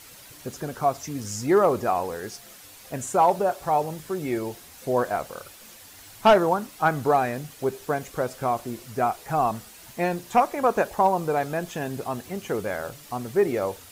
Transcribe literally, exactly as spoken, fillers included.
that's going to cost you zero dollars and solve that problem for you forever. Hi everyone, I'm Brian with French Press Coffee dot com, and talking about that problem that I mentioned on the intro there, on the video,